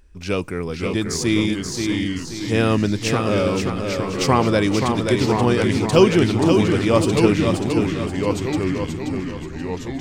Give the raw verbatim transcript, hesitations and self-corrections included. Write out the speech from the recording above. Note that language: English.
Joker, like Joker, didn't see, like, see, see him and the tra- uh, tra- tra- trauma that he went to to get to the point. I mean, he told you in the movie, but he also told you, also told you, he also told you, he also told you.